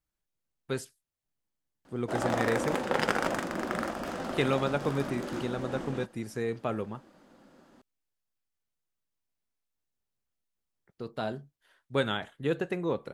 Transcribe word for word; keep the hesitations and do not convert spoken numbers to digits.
Pues, pues lo que se merece. ¿Quién lo manda a convertir, quién la manda a convertirse en paloma? Total. Bueno, a ver, yo te tengo otra.